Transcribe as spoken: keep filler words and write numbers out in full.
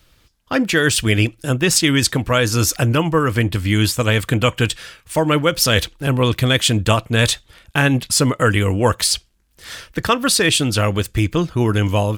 I'm Ger Sweeney, and this series comprises a number of interviews that I have conducted for my website, emerald connection dot net, and some earlier works. The conversations are with people who were involved